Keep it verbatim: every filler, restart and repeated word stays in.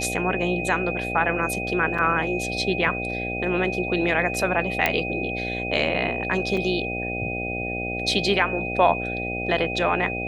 stiamo organizzando per fare una settimana in Sicilia nel momento in cui il mio ragazzo avrà le ferie, quindi eh, anche lì ci giriamo un po' la regione.